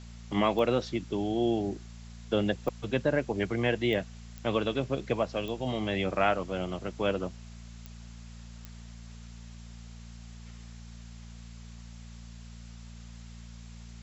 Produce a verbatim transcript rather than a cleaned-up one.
No me acuerdo si tú, ¿dónde fue que te recogió el primer día? Me acuerdo que fue, que pasó algo como medio raro, pero no recuerdo.